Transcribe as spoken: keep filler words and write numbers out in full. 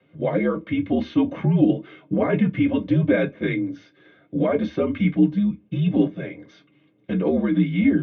Why are people so cruel? Why do people do bad things? Why do some people do evil things? And over the years,